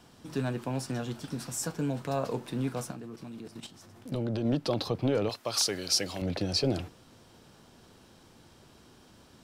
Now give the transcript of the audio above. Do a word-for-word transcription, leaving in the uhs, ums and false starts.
L'indépendance énergétique ne sera certainement pas obtenue grâce à un développement du gaz de schiste. Donc des mythes entretenus alors par ces, ces grandes multinationales.